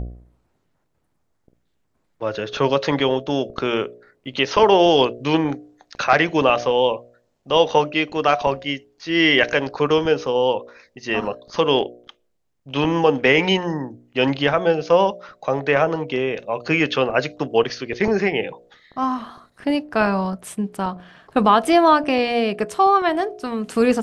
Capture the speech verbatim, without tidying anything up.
맞아요. 저 같은 경우도 그, 이게 서로 눈 가리고 나서 너 거기 있고 나 거기 있지 약간 그러면서 이제 막 서로 눈먼 맹인 연기하면서 광대하는 게, 아, 그게 전 아직도 머릿속에 생생해요. 아, 그니까요, 진짜. 그리고 마지막에, 그 처음에는 좀 둘이서